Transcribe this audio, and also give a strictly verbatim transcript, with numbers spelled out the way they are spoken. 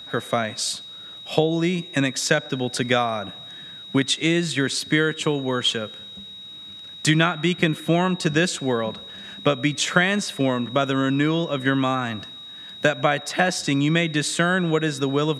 sacrifice, holy and acceptable to God, which is your spiritual worship. Do not be conformed to this world, but be transformed by the renewal of your mind, that by testing you may discern what is the will of